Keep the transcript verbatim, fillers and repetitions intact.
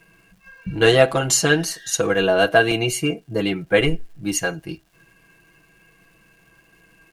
No hi ha consens sobre la data d'inici de l'Imperi Bizantí.